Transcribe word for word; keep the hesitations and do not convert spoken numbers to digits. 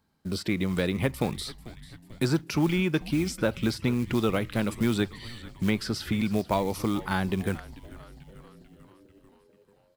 the stadium wearing headphones. Is it truly the case that listening to the right kind of music makes us feel more powerful and in control?